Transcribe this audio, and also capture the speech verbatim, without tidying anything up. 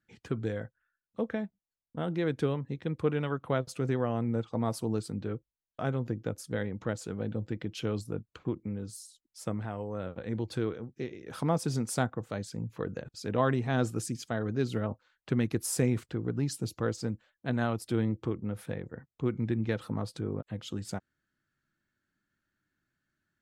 to bear. Okay, I'll give it to him. He can put in a request with Iran that Hamas will listen to. I don't think that's very impressive. I don't think it shows that Putin is somehow uh, able to. It, Hamas isn't sacrificing for this. It already has the ceasefire with Israel to make it safe to release this person, and now it's doing Putin a favor. Putin didn't get Hamas to actually sacrifice.